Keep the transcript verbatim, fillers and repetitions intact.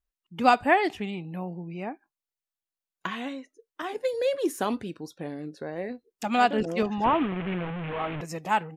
Do our parents really know who we are? I I think maybe some people's parents, right? Tamala, does know. Your mom really know who you are? Does your dad really